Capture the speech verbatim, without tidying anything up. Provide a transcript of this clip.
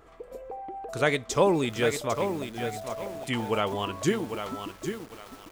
Because I could totally just I could fucking, totally just fucking do what I want to do. What I want to do. What I want.